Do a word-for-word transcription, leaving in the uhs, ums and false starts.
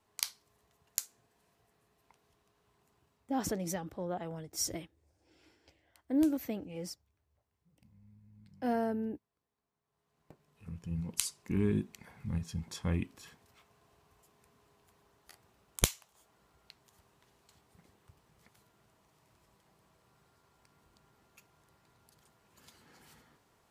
That's an example that I wanted to say. Another thing is, um, everything looks good, nice and tight.